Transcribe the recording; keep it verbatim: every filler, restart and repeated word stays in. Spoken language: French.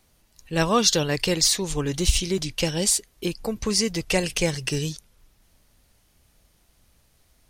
La roche dans laquelle s'ouvre le défilé du Carès est composée de calcaire gris.